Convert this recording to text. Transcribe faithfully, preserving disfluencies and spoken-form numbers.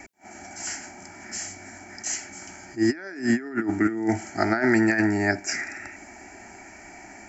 Я ее люблю, она меня нет.